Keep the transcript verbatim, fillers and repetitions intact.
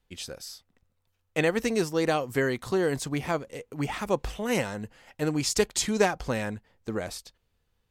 teach this. And everything is laid out very clear. And so we have we have a plan, and then we stick to that plan the rest